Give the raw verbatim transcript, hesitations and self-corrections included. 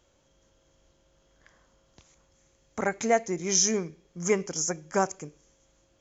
проклятый режим вентер загадкин